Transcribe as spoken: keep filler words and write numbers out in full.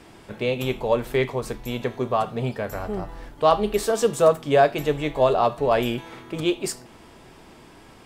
हैं कि ये कॉल फेक हो सकती है जब कोई बात नहीं कर रहा था, तो आपने किस तरह से ऑब्जर्व किया कि जब ये कॉल आपको आई कि ये इस